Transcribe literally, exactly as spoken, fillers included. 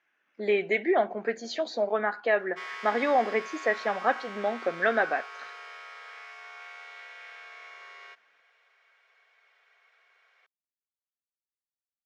Les débuts en compétition sont remarquables, Mario Andretti s'affirme rapidement comme l'homme à battre.